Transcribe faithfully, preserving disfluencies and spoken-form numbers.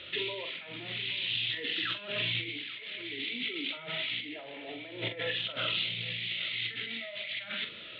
Timo Hanna, because he is creating us in our moment as such.